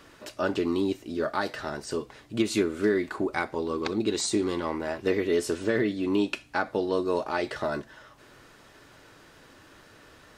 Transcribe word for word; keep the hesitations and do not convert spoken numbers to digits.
underneath your icon, so it gives you a very cool Apple logo. Let me get a zoom in on that. There it is, a very unique Apple logo icon.